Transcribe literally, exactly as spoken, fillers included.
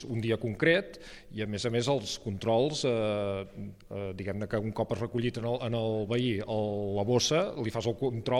un dia concret i, a més a més, els controls, eh, eh, diguem-ne que un cop has recollit en el, en el veí el, la bossa, li fas el control